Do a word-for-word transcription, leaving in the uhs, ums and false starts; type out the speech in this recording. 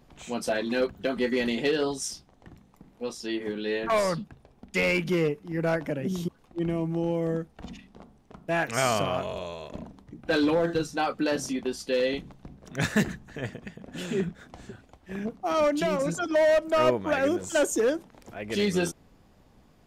Once I nope, don't give you any heals. We'll see who lives. Oh, dang it! You're not gonna heal me no more. That oh. sucks. The Lord does not bless you this day. Oh no! Jesus. The Lord not oh bless, bless him. I get Jesus.